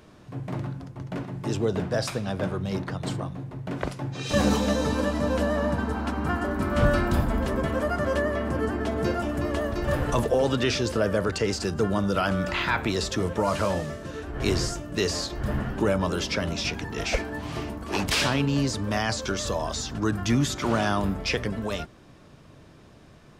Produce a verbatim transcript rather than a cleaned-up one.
is where the best thing I've ever made comes from. Of all the dishes that I've ever tasted, the one that I'm happiest to have brought home is this grandmother's Chinese chicken dish. A Chinese master sauce reduced around chicken wing.